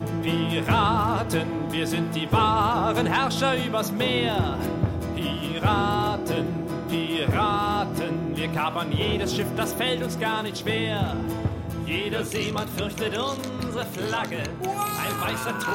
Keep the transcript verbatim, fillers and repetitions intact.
Piraten, wir sind die wahren Herrscher übers Meer. Piraten, Piraten, wir kapern jedes Schiff, das fällt uns gar nicht schwer. Jeder Seemann fürchtet unsere Flagge, ein weißer Tod.